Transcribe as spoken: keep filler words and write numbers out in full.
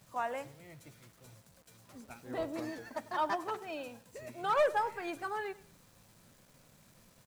¿Cuál es? Me identifico. ¿A poco sí? sí? No lo estamos pellizcando.